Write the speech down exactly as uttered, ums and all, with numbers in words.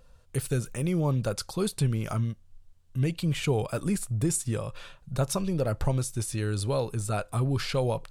if there's anyone that's close to me, I'm making sure, at least this year, that's something that I promised this year as well, is that I will show up